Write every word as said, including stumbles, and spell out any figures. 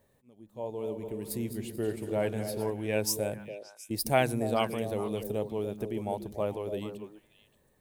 That we call, Lord, that we can receive your spiritual guidance, Lord. We ask that these tithes and these offerings that were lifted up, Lord, that they be multiplied, Lord, that you